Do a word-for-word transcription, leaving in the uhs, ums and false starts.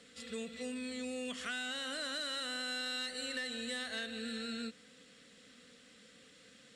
مثلكم يوحى